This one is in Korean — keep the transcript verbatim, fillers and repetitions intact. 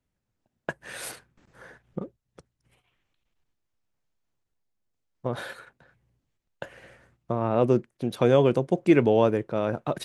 어, 아, 나도 좀 저녁을 떡볶이를 먹어야 될까 아,